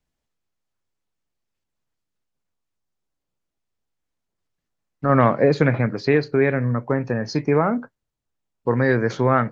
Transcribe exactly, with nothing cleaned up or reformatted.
No, no, es un ejemplo. Si ellos tuvieran una cuenta en el Citibank, por medio de su banco,